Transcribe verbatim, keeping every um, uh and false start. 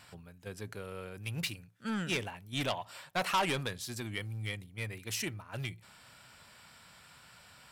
我们的这个宁嫔叶澜依了、哦嗯。那她原本是这个圆明园里面的一个驯马女。